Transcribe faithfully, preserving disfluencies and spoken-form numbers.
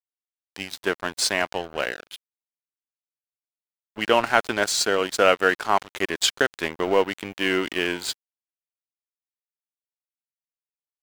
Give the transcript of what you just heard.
these different sample layers. We don't have to necessarily set up very complicated scripting, but what we can do is